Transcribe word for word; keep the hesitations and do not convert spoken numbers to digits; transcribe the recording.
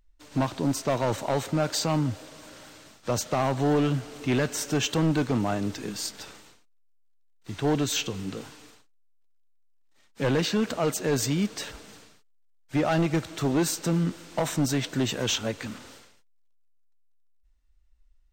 macht uns darauf aufmerksam, dass da wohl die letzte Stunde gemeint ist, die Todesstunde. Er lächelt, als er sieht, wie einige Touristen offensichtlich erschrecken.